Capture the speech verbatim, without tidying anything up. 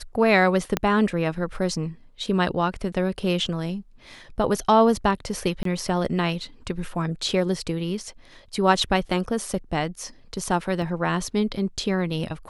Square was the boundary of her prison. She might walk thither occasionally, but was always back to sleep in her cell at night, to perform cheerless duties, to watch by thankless sickbeds, to suffer the harassment and tyranny of